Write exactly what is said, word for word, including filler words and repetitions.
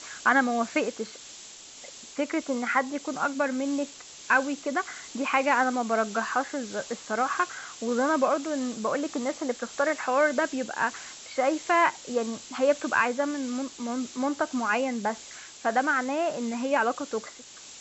انا ما وافقتش. فكره ان حد يكون اكبر منك قوي كده دي حاجه انا ما برجحهاش الصراحه. وده انا برضو بقولك الناس اللي بتختار الحوار ده بيبقى شايفه يعني هي بتبقى عايزاه من منطق معين بس، فده معناه ان هي علاقه توكسيك.